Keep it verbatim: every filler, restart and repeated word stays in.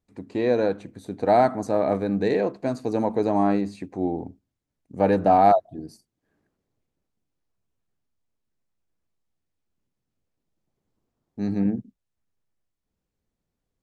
tu queira, tipo, estruturar, começar a vender, ou tu pensa fazer uma coisa mais, tipo, variedades? Uhum.